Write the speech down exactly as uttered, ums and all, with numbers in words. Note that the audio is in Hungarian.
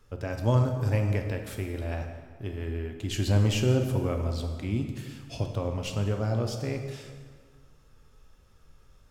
Tehát van rengetegféle kisüzemi sör, fogalmazzunk így, hatalmas nagy a választék.